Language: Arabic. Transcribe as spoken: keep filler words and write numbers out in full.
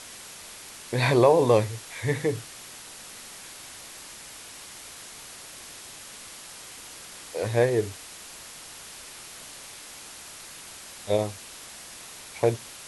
لا والله. هايل. اه. حلو.